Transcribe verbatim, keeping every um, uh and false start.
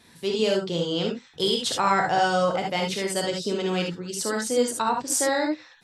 video game, H R O Adventures of a Humanoid Resources Officer.